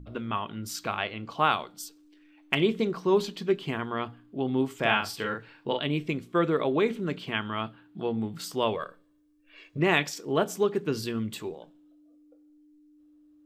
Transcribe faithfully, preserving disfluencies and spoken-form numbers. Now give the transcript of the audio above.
of the mountain, sky, and clouds. Anything closer to the camera will move faster, while anything further away from the camera will move slower. Next, let's look at the zoom tool.